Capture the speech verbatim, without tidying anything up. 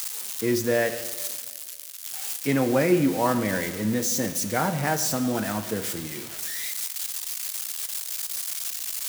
is that in a way you are married in this sense. God has someone out there for you.